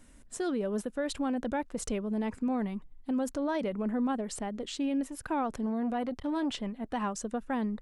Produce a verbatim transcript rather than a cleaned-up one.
Sylvia was the first one at the breakfast table the next morning, and was delighted when her mother said that she and Missus Carleton were invited to luncheon at the house of a friend.